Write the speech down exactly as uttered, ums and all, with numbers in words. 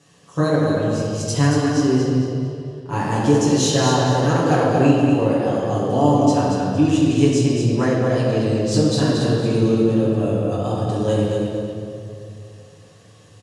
incredible. He's, he's talented. I, I get to the shot, and I don't gotta wait for a, a long time. Usually he hits it right where I get it. Sometimes there'll be a little bit of a, of a delay.